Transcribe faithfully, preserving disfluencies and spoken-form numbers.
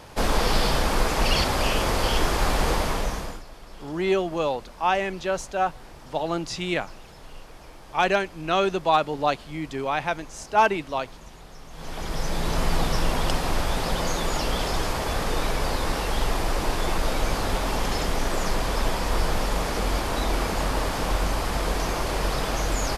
Real world. I am just a volunteer. I don't know the Bible like you do. I haven't studied like you.